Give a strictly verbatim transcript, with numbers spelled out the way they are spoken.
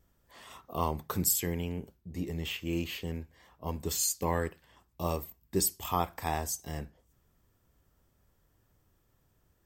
um, concerning the initiation, um, the start of this podcast and